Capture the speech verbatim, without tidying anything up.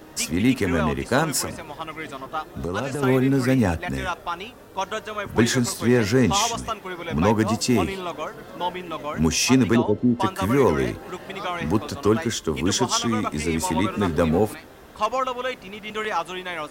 с великим американцем была довольно занятной. В большинстве женщин, много детей. Мужчины были какие-то квелые, будто только что вышедшие из увеселительных домов.